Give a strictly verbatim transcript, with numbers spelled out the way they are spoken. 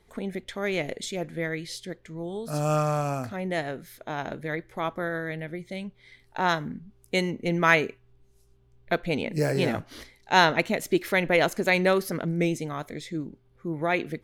Queen Victoria, she had very strict rules, uh. kind of uh, very proper and everything. Um, in in my opinion, yeah, yeah. you know, um, I can't speak for anybody else because I know some amazing authors who who write